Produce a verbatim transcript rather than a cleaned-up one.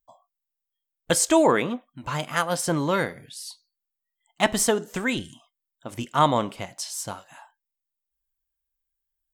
A story by Alison Lurs. Episode three of the Amonkhet Saga.